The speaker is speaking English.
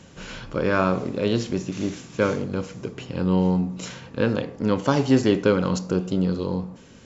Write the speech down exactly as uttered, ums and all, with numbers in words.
but ya I just basically fell in love with the piano and then like you know five years later when I was thirteen years old